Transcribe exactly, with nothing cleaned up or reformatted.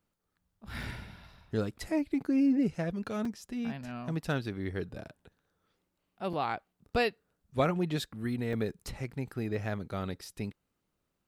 You're like, technically, they haven't gone extinct. I know. How many times have you heard that? A lot. But why don't we just rename it, technically, they haven't gone extinct?